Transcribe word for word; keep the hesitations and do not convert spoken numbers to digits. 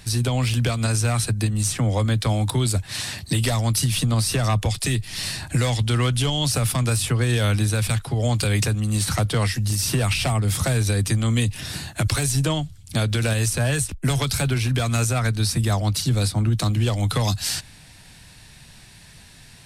Le président Gilbert Nazar, cette démission remettant en cause les garanties financières apportées lors de l'audience afin d'assurer les affaires courantes avec l'administrateur judiciaire. Charles Fraise a été nommé président de la S A S. Le retrait de Gilbert Nazar et de ses garanties va sans doute induire encore